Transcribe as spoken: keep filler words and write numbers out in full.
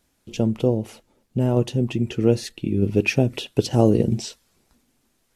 jumped off, now attempting to rescue the trapped battalions.